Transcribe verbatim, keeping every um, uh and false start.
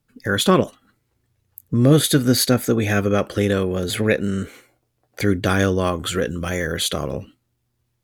Aristotle. Most of the stuff that we have about Plato was written through dialogues written by Aristotle.